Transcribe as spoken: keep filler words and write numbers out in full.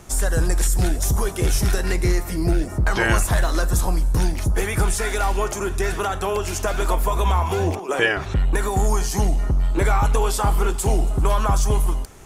Said a nigga smooth. Squid game, shoot that nigga if he move. Emerald was tight, I left his homie bruised. Baby, come shake it, I want you to dance, but I don't want you stepping, come fucking my move. Like, damn. Nigga, who is you? Nigga, I throw a shot for the two. No, I'm not shooting for